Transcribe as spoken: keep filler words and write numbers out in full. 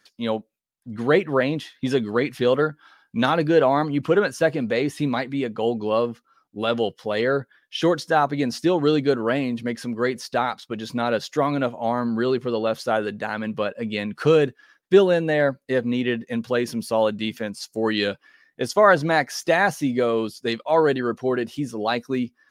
you know, great range. He's a great fielder, not a good arm. You put him at second base, he might be a Gold Glove level player. Shortstop, again, still really good range, makes some great stops, but just not a strong enough arm really for the left side of the diamond. But again, could fill in there if needed and play some solid defense for you. As far as Max Stassi goes, they've already reported he's likely